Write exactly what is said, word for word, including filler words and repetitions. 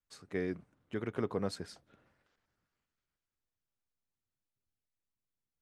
que yo creo que lo conoces.